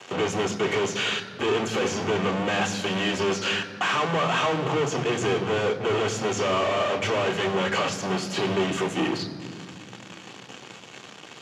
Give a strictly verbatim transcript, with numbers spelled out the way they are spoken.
business because the interface is a bit of a mess for users. How much, how important is it that the listeners are, are driving their customers to leave reviews?